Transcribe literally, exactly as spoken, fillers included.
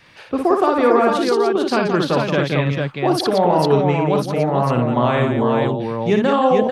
Before Fabio arrives, just a little bit of time for a self-check-in. What's going on with me? What's going on in my world? You know,